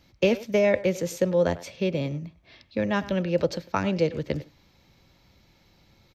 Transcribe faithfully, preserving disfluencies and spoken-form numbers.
If there is a symbol that's hidden, you're not going to be able to find it within